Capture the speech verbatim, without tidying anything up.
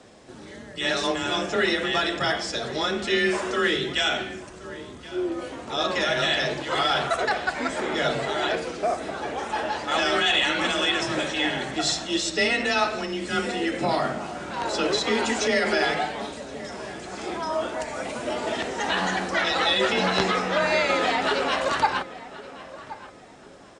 Yes, on, on three, everybody practice that. One, two, three, go. Okay, okay, all right. Go. All right. Now, ready. I'm going to lead us in the piano. You, you stand up when you come to your part. So scoot your chair back. And, and if you,